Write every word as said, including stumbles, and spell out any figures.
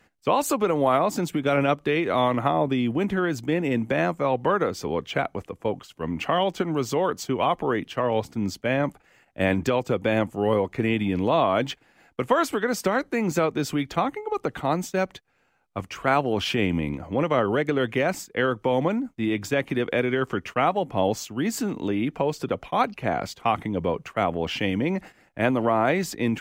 It's also been a while since we got an update on how the winter has been in Banff, Alberta, so we'll chat with the folks from Charlton Resorts who operate Charleston's Banff and Delta Banff Royal Canadian Lodge. But first, we're going to start things out this week talking about the concept of travel shaming. One of our regular guests, Eric Bowman, the executive editor for Travel Pulse, recently posted a podcast talking about travel shaming and the rise in